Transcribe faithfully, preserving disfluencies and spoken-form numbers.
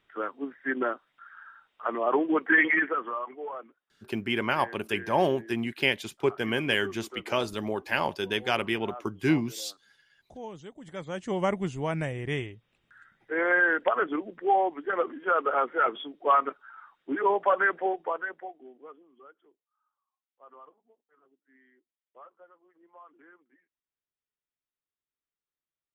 can beat them out. But if they don't, then you can't just put them in there just because they're more talented. They've got to be able to produce. Zvekudya zvacho vari kuzviwana here? Eh, pane zviri kupuwa bichana bichana asi hazvisi kukwana. Uyewo panepo panepo gova zvinhu zvacho. Vanhu vari kuona kuti vanotaka kunyima ndembi